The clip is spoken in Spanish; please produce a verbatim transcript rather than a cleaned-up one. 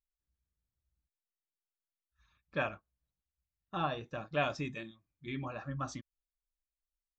Claro. Ahí está. Claro, sí, ten- vivimos las mismas.